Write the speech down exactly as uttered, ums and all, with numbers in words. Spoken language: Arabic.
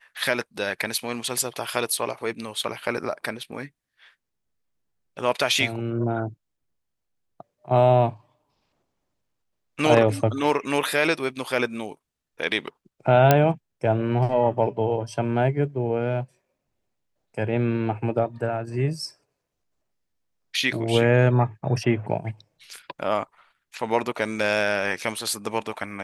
خالد ده كان اسمه ايه المسلسل بتاع خالد صالح وابنه صالح خالد، لا كان اسمه ايه، اللي هو بتاع شيكو. كان اه نور. ايوه فاكر. نور نور خالد وابنه خالد نور تقريبا. ايوه كان هو برضه هشام ماجد وكريم محمود عبد العزيز شيكو شيكو. ومح- وشيكو. اه. فبرضه كان آه، كان المسلسل ده برضه كان